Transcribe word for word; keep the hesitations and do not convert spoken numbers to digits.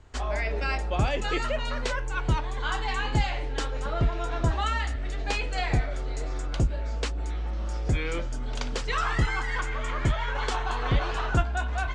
All right, five. Five? On it, on it. Come on, come on, come on. Put your face there. Two.